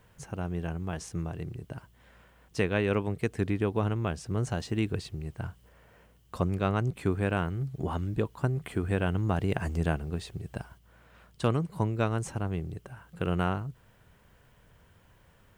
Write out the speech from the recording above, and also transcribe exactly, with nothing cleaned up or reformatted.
사람이라는 말씀 말입니다. 제가 여러분께 드리려고 하는 말씀은 사실 이것입니다. 건강한 교회란 완벽한 교회라는 말이 아니라는 것입니다. 저는 건강한 사람입니다. 그러나